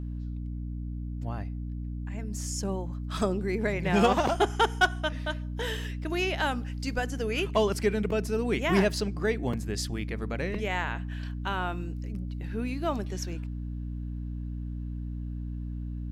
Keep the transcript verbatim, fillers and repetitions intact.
Why? I am so hungry right now. Can we um, do Buds of the Week? Oh, let's get into Buds of the Week. Yeah. We have some great ones this week, everybody. Yeah. Um, who are you going with this week?